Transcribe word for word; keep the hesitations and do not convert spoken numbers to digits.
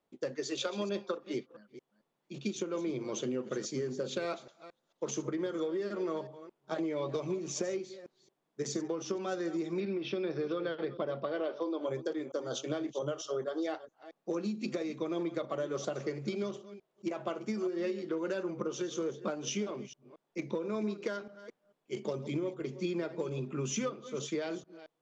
que se llamó Néstor Kirchner y que hizo lo mismo, señor presidente, allá por su primer gobierno, año dos mil seis, desembolsó más de diez mil millones de dólares para pagar al Fondo Monetario Internacional y poner soberanía política y económica para los argentinos, y a partir de ahí lograr un proceso de expansión económica que continuó Cristina con inclusión social